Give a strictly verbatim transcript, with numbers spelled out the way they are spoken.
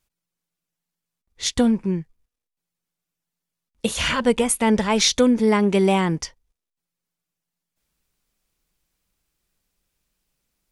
Stunden. Ich habe gestern drei Stunden lang gelernt.